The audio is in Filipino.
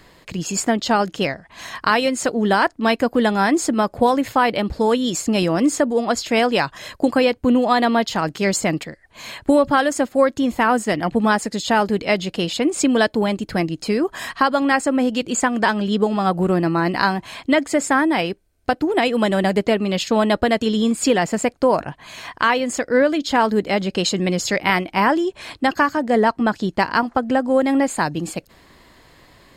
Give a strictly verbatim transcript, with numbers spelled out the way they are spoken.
krisis ng childcare. Ayon sa ulat, may kakulangan sa mga qualified employees ngayon sa buong Australia kung kaya't punuan ang mga childcare center. Pumapalo sa fourteen thousand ang pumasok sa childhood education simula twenty twenty-two, habang nasa mahigit isang daang libong mga guro naman ang nagsasanay patunay umano ng determinasyon na panatilihin sila sa sektor. Ayon sa Early Childhood Education Minister Anne Alley, nakakagalak makita ang paglago ng nasabing sektor.